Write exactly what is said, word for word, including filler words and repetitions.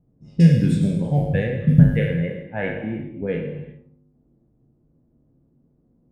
Celle de son grand-père maternel a été Wen.